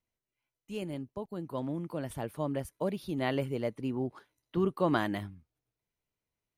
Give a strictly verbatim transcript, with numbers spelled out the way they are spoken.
Tienen poco en común con las alfombras originales de la tribu turcomana.